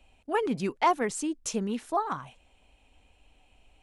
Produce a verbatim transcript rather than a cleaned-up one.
When did you ever see Timmy fly?